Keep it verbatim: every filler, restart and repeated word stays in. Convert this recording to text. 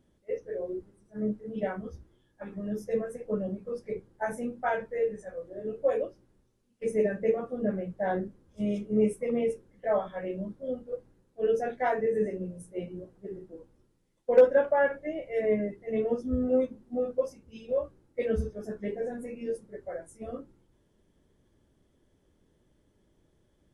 pero hoy precisamente miramos algunos temas económicos que hacen parte del desarrollo de los juegos, que serán tema fundamental eh, en este mes que trabajaremos juntos con los alcaldes desde el Ministerio del Deporte. Por otra parte, eh, tenemos muy, muy positivo que nuestros atletas han seguido su preparación.